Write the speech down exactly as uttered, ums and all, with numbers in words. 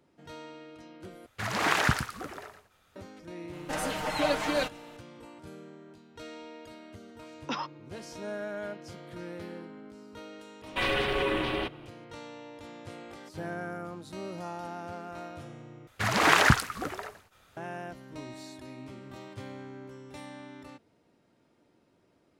Times were high, life was sweet.